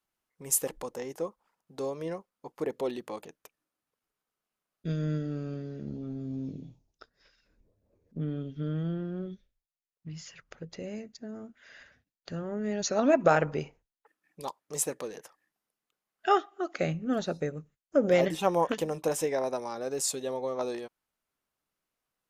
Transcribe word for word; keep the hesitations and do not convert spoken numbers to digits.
mister Potato, Domino oppure Polly Pocket? Mm, mhm. mister Potato. Domino. Secondo me Barbie. No, mister Potato. Ah, ok, non lo sapevo. Va Eh, bene. diciamo che non te la sei cavata male, adesso vediamo come vado io.